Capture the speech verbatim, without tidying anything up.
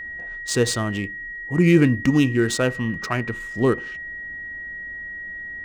says Sanji. What are you even doing here aside from trying to flirt?